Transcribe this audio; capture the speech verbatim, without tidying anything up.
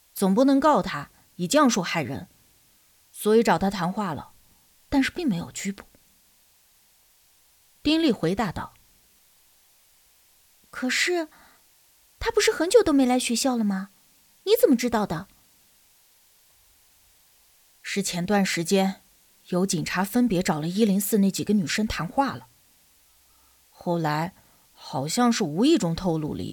总不能告他以降术害人，所以找他谈话了，但是并没有拘捕。丁力回答道：可是他不是很久都没来学校了吗？你怎么知道的？是前段时间有警察分别找了一零四那几个女生谈话了，后来好像是无意中透露了一